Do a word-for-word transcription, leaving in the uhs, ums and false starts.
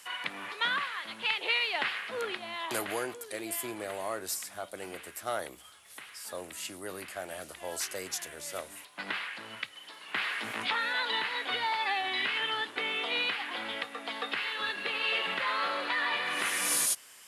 Come on, I can't hear you. Ooh, yeah. There weren't any female artists happening at the time, so she really kind of had the whole stage to herself.